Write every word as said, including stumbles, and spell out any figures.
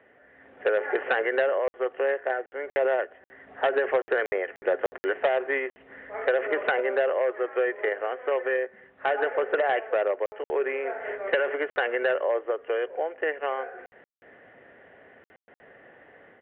ترافیک سنگین در آزادراه قزوین کرج حد فاصله مهرپور تا پل فردیس. ترافیک سنگین در آزادراه تهران ساوه حد فاصله اکبرآباد تا اورین. ترافیک سنگین در آزادراه قم تهران.